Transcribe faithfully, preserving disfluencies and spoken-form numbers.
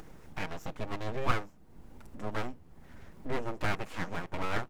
อ่านหนังสือพิมพ์วันนี้หรือยังรู้ไหมเรื่องของการไปแข่งหลังไปแล้ว